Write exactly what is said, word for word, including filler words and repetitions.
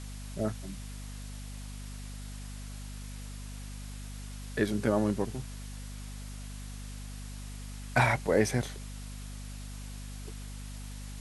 Ajá. Es un tema muy importante. Ah, puede ser.